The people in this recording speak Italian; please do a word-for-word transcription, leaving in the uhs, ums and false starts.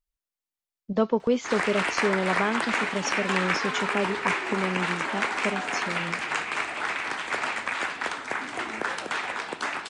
Dopo questa operazione la banca si trasformò in società di accomandita per azioni.